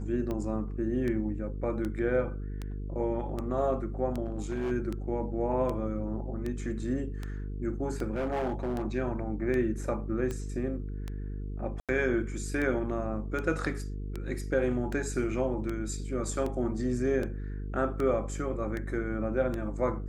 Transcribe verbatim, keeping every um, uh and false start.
vit dans un pays où il n'y a pas de guerre. On on a de quoi manger, de quoi boire, euh, on, on étudie. Du coup, c'est vraiment, comme on dit en anglais, it's a blessing. Après, euh, tu sais, on a peut-être ex- expérimenté ce genre de situation qu'on disait un peu absurde avec euh, la dernière vague